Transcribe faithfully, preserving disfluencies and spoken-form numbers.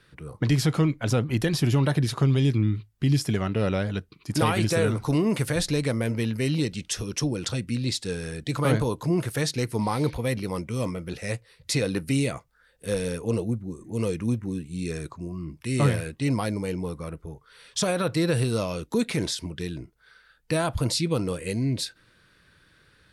dør. Men det kan så kun, altså i den situation, der kan de så kun vælge den billigste leverandør, eller, eller de tre Nej, billigste? Nej, kommunen kan fastlægge, at man vil vælge de to, to eller tre billigste. Det kommer okay. an på, at kommunen kan fastlægge, hvor mange private leverandører man vil have til at levere øh, under, udbud, under et udbud i øh, kommunen. Det, okay. er, det er en meget normal måde at gøre det på. Så er der det, der hedder godkendelsesmodellen. Der er principperne noget andet.